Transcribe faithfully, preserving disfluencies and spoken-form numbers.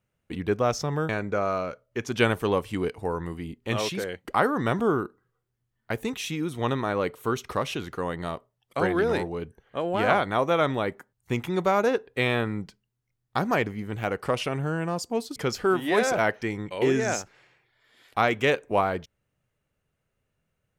What You Did Last Summer, and uh, it's a Jennifer Love Hewitt horror movie. And okay. she's, I remember, I think she was one of my like first crushes growing up. Brandy oh, really? Norwood. Oh, wow. Yeah, now that I'm like thinking about it, and I might have even had a crush on her in Osmosis because her yeah. voice acting oh, is, yeah. I get why.